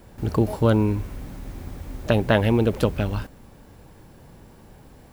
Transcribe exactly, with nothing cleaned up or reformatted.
กูควรแต่งแต่งให้มันจบๆไปวะ